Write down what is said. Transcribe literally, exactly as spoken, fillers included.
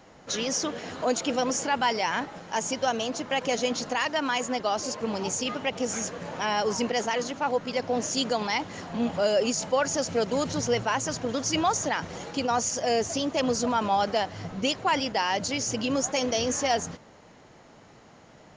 disso, onde que vamos trabalhar assiduamente para que a gente traga mais negócios para o município, para que esses, uh, os empresários de Farroupilha consigam, né, um, uh, expor seus produtos, levar seus produtos e mostrar que nós uh, sim temos uma moda de qualidade, seguimos tendências